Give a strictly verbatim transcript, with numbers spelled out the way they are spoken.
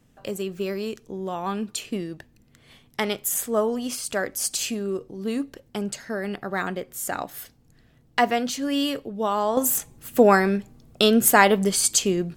is a very long tube, and it slowly starts to loop and turn around itself. Eventually, walls form inside of this tube,